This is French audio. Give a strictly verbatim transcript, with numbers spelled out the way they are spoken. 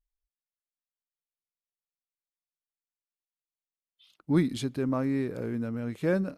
Oui, j'étais marié à une Américaine.